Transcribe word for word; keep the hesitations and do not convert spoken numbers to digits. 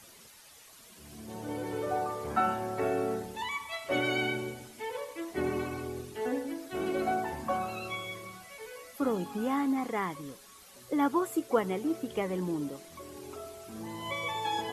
Freudiana Radio, la voz psicoanalítica del mundo.